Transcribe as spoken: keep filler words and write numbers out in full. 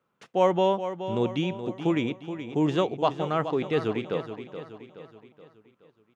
পৰ্ব নদী পুখুৰীত সূৰ্য উপাসনাৰ সৈতে জড়িত।